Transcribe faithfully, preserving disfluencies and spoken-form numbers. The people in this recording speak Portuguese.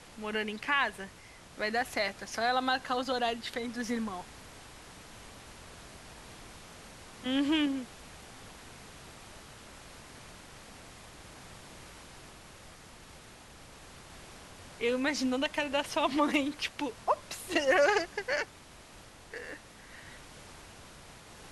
morando em casa, vai dar certo. É só ela marcar os horários diferentes dos irmãos. Uhum. Eu imaginando a cara da sua mãe, tipo, ops!